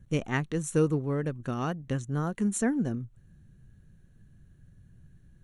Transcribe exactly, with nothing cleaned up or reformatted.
They act as though the Word of God does not concern them.